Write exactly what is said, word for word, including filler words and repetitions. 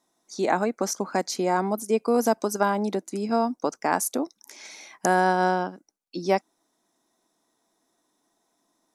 Ti ahoj posluchači, já moc děkuji za pozvání do tvýho podcastu. Uh, jak